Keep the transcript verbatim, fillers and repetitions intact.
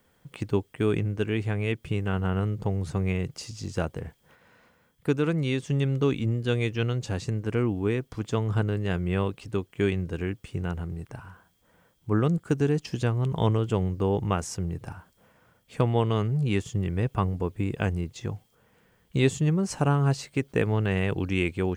기독교인들을 향해 비난하는 동성애 지지자들. 그들은 예수님도 인정해주는 자신들을 왜 부정하느냐며 기독교인들을 비난합니다. 물론 그들의 주장은 어느 정도 맞습니다. 혐오는 예수님의 방법이 아니지요. 예수님은 사랑하시기 때문에 우리에게